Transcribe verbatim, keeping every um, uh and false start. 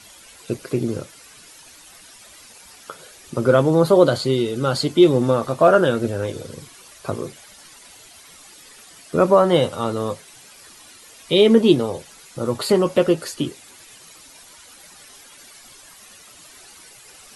スペック的には。まあ、グラボもそうだし、まあ シーピーユー もまあ関わらないわけじゃないよね。多分。グラボはね、あの、エーエムディー の ろくせんろっぴゃくエックスティー。